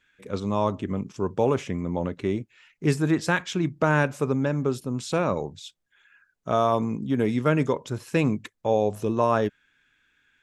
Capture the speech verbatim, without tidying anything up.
as an argument for abolishing the monarchy is that it's actually bad for the members themselves. Um, you know, you've only got to think of the lives